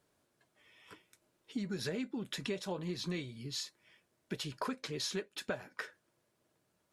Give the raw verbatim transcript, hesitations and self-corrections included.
He was able to get on his knees, but he quickly slipped back.